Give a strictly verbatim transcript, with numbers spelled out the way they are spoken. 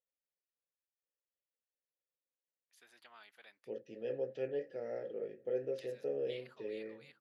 Este se llama diferente. Por ti me monto en el carro y prendo Ese es ciento viejo, viejo, veinte. viejo.